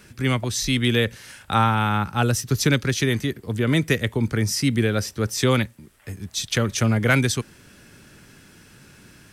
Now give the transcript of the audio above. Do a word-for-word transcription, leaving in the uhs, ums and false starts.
prima possibile a, alla situazione precedente. Ovviamente è comprensibile la situazione, c'è, c'è una grande so-